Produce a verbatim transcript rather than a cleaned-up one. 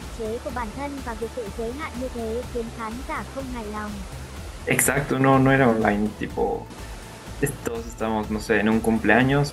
chế của bản thân và việc tự giới hạn như thế khiến khán giả không hài lòng. Exacto, no, no era online, tipo, todos estábamos, no sé, en un cumpleaños